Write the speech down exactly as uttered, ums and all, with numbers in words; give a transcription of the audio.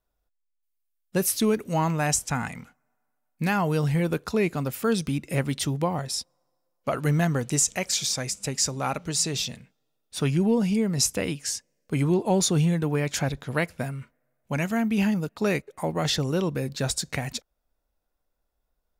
Let's do it one last time. Now we'll hear the click on the first beat every two bars. But remember, this exercise takes a lot of precision. So you will hear mistakes, but you will also hear the way I try to correct them. Whenever I'm behind the click, I'll rush a little bit just to catch up.